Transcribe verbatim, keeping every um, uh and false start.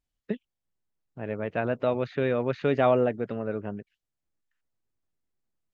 আরে ভাই, তাহলে তো অবশ্যই অবশ্যই যাওয়ার লাগবে তোমাদের ওখানে।